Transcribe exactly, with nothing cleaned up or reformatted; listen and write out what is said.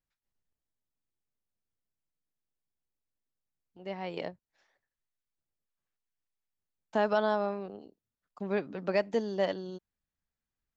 دي حقيقة. طيب انا كنت بجد